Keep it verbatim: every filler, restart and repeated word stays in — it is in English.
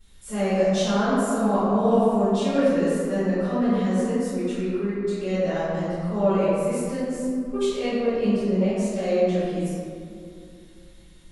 saying a chant somewhat more fortuitous than the common hazards which we group together and call existence pushed Edward into the next stage of his